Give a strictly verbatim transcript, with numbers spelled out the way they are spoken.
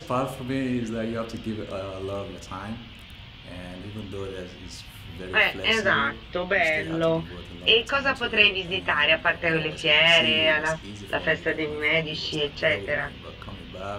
Part for me is that you have to give it a lot of your time, and even though it's very flexible. Eh, esatto, bello. E cosa potrei visitare a parte le fiere, la, la festa dei medici, eccetera?